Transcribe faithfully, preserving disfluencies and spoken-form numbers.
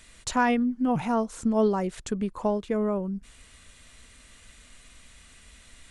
time, nor health, nor life to be called your own.